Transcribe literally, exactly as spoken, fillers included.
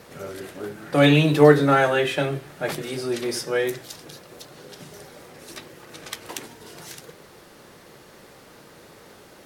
Do I lean towards annihilation? I could easily be swayed.